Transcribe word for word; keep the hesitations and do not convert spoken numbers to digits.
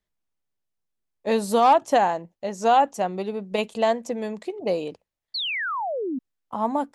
E zaten, e zaten böyle bir beklenti mümkün değil. Ama